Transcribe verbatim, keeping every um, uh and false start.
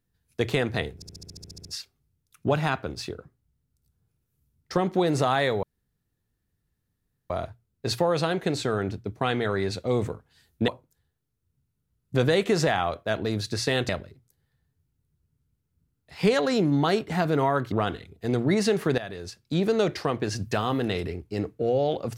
The campaigns. What happens here? Trump wins Iowa. As far as I'm concerned, the primary is over. Now, Vivek is out. That leaves DeSantis. Haley might have an argument running. And the reason for that is, even though Trump is dominating in all of